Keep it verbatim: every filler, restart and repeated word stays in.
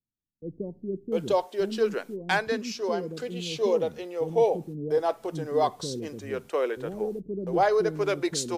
But talk to your children. But talk to your children. And ensure, I'm pretty sure that in your home, they're not putting rocks into your toilet at home. So why would they put a big stone